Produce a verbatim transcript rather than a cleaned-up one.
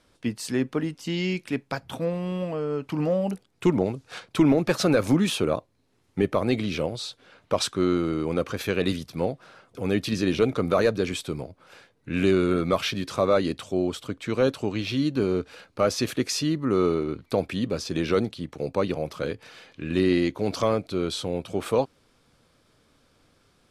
Les politiques, les patrons, euh, tout le monde ? Tout le monde. Tout le monde. Personne n'a voulu cela, mais par négligence, parce qu'on a préféré l'évitement. On a utilisé les jeunes comme variable d'ajustement. Le marché du travail est trop structuré, trop rigide, euh, pas assez flexible. Euh, tant pis, bah, c'est les jeunes qui pourront pas y rentrer. Les contraintes sont trop fortes.